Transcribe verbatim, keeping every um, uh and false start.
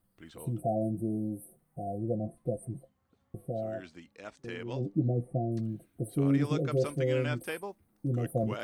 Please hold. Some challenges. Uh, you're going to get some. Uh, so here's the F table. You, you might find the so how do you look up something in an F table? Good question.